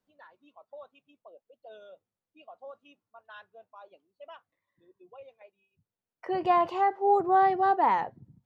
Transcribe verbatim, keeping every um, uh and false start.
ที่ไหนพี่ขอโทษที่พี่เปิดไม่เจอพี่ขอโทษที่มันนานเกินไปอย่างนี้ใช่ป่ะหรือหรือว่ายังไงดีคือแกแค่พูดเว้ยว่าแบบ